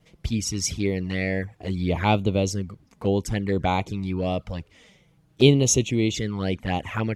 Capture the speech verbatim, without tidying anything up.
pieces here and there. You have the Vezina goaltender backing you up. Like, in a situation like that, how much